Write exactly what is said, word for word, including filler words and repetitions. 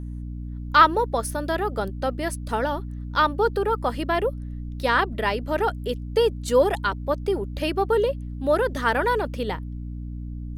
ଆମ ପସନ୍ଦର ଗନ୍ତବ୍ୟ ସ୍ଥଳ ଆମ୍ବତ୍ତୁର କହିବାରୁ କ୍ୟାବ୍ ଡ୍ରାଇଭର ଏତେ ଜୋର୍ ଆପତ୍ତି ଉଠେଇବ ବୋଲି ମୋର ଧାରଣା ନଥିଲା।